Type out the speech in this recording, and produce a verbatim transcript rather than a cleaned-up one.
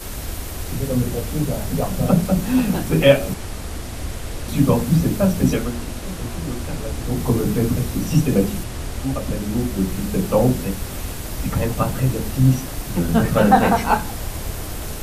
C'est comme le papier d'un jardin. Supporte plus, c'est pas spécialement donc comme le fait presque systématique. Après le mot depuis septembre, c'est quand même pas très optimiste.